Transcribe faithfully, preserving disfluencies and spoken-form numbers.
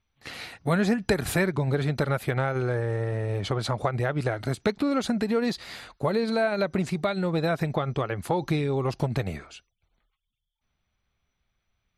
Bueno, es el tercer Congreso Internacional eh, sobre San Juan de Ávila. Respecto de los anteriores, ¿cuál es la, la principal novedad en cuanto al enfoque o los contenidos?